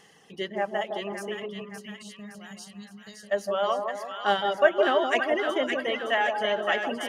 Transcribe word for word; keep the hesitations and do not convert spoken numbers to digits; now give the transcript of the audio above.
We did have that game as well. Uh, but, you know, I kind of tend to think that uh, the Vikings